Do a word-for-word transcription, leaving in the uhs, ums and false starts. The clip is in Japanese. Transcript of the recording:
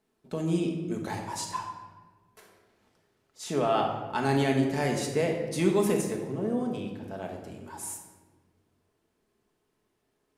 ことに迎えました。主はアナニアに対してじゅうご節でこのように語られています。